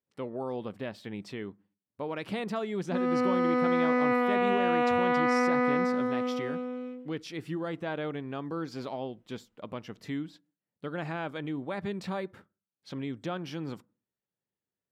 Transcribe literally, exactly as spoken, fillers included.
the world of Destiny two. But what I can tell you is that it is going to be coming out on February twenty-second of next year, which, if you write that out in numbers, is all just a bunch of twos. They're going to have a new weapon type, some new dungeons of